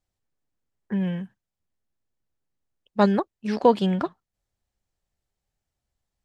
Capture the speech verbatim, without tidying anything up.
음, 맞나? 육억인가?